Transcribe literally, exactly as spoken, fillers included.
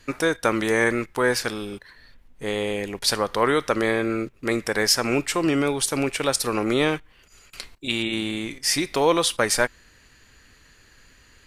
También pues el, eh, el observatorio también me interesa mucho, a mí me gusta mucho la astronomía y sí, todos los paisajes